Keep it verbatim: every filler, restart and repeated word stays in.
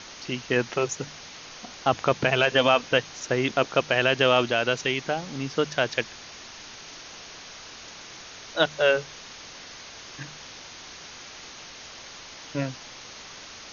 ठीक है, तो स- आपका पहला जवाब स- सही, आपका पहला जवाब ज्यादा सही था, उन्नीस सौ छियासठ।